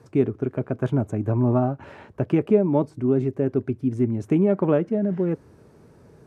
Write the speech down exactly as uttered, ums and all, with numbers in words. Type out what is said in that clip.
je doktorka Kateřina Cajdamlová. Tak jak je moc důležité to pití v zimě? Stejně jako v létě, nebo je